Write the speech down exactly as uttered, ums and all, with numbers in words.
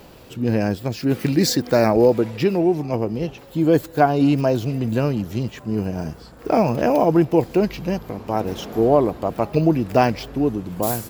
mil reais. Nós tivemos que licitar a obra de novo, novamente, que vai ficar aí mais um milhão e vinte mil reais. Então, é uma obra importante, né, para a escola, para a comunidade toda do bairro.